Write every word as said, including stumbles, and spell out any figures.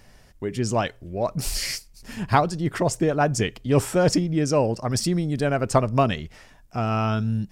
which is like, what? How did you cross the Atlantic? You're thirteen years old. I'm assuming you don't have a ton of money. Um,